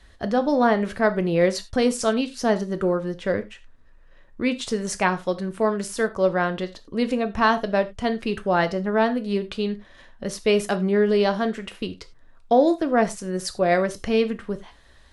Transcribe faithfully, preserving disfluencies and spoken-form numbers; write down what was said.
A double line of carbineers, placed on each side of the door of the church, reached to the scaffold and formed a circle around it, leaving a path about ten feet wide, and around the guillotine a space of nearly a hundred feet. All the rest of the square was paved with